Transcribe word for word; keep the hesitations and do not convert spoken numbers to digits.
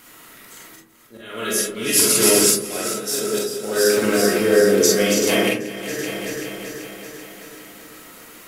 Now, when it's musical, like this, so this word coming over here in this main tank.